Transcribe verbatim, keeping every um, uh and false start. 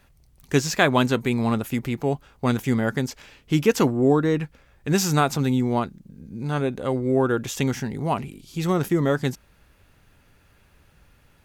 because this guy winds up being one of the few people, one of the few Americans. He gets awarded, and this is not something you want, not an award or distinguishment you want. He, he's one of the few Americans